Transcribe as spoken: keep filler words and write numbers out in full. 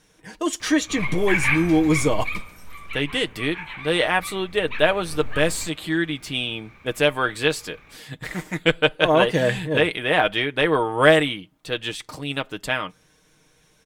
Those Christian boys knew what was up. They did, dude. They absolutely did. That was the best security team that's ever existed. Oh, okay. Yeah. They, they, yeah, dude. They were ready to just clean up the town.